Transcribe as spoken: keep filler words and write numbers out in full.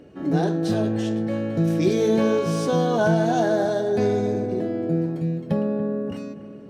Not touched, feels so highly.